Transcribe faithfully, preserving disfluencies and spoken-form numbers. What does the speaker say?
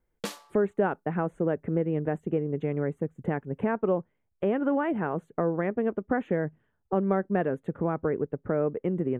First up, the House Select Committee investigating the January sixth attack on the Capitol and the White House are ramping up the pressure on Mark Meadows to cooperate with the probe into the